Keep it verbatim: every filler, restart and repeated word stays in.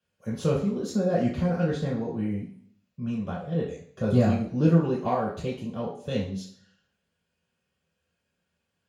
And so if you listen to that, you kind of understand what we mean by editing, because yeah. we literally are taking out things